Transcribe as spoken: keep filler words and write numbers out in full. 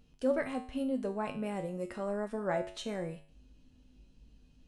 Gilbert had painted the white matting the color of a ripe cherry.